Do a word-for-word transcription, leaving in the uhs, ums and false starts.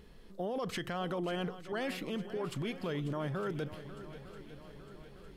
All of Chicagoland, Fresh Imports Weekly. You know, I heard that